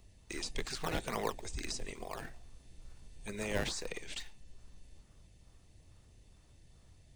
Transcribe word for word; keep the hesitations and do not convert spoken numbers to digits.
these because we're not going to work with these anymore, and they are saved.